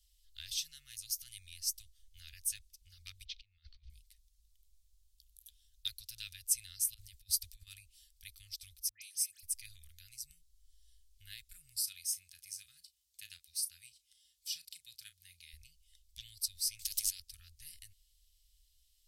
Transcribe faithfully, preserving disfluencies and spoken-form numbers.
A ešte nám aj zostane miesto na recept na babičkin makovník. Ako teda vedci následne postupovali pri konštrukcii syntického organizmu? Najprv museli syntetizovať, teda postaviť, všetky potrebné gény pomocou syntetizátora dé en á.